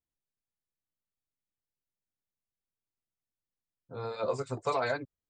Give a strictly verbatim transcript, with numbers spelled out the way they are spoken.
آه، قصدك في الطلعه يعني.